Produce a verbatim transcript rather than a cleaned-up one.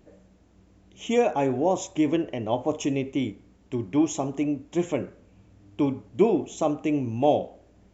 Here I was given an opportunity to do something different, to do something more.